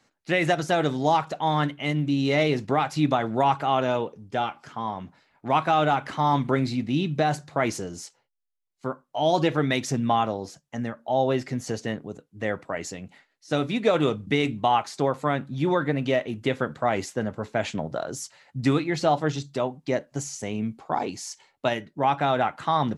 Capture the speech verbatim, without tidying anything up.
Today's episode of Locked On N B A is brought to you by rock auto dot com. rock auto dot com brings you the best prices for all different makes and models, and they're always consistent with their pricing. So if you go to a big box storefront, you are going to get a different price than a professional does. Do-it-yourselfers just don't get the same price. But rock auto dot com, the